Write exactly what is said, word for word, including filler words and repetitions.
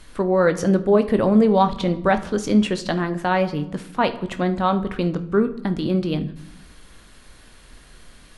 for words, and the boy could only watch in breathless interest and anxiety the fight which went on between the brute and the Indian.